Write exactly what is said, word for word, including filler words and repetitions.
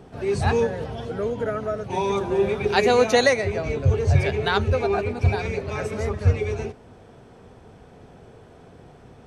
लोगों ग्राउंड वाला और अच्छा वो चले गए क्या? अच्छा नाम तो बता दो, मेरे को नाम नहीं पता।